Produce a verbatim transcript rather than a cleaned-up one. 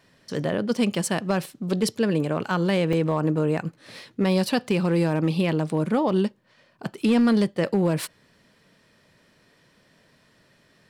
Så vidare. Och då tänker jag så här, varför, det spelar väl ingen roll, alla är vi barn i början. Men jag tror att det har att göra med hela vår roll. Att är man lite oerfaren